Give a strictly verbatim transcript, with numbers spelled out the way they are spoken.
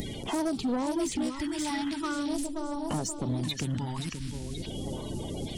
Haven't you always lived in the land of Oz? Asked the Munchkin boy.